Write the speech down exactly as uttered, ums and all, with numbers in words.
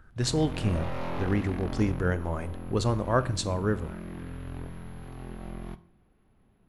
This old camp, the reader will please bear in mind, was on the Arkansas River.